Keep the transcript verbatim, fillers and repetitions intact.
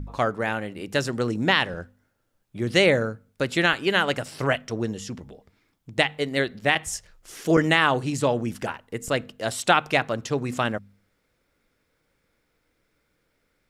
card round, and it doesn't really matter. You're there, but you're not you're not like a threat to win the Super Bowl. That and there that's for now, he's all we've got. It's like a stopgap until we find a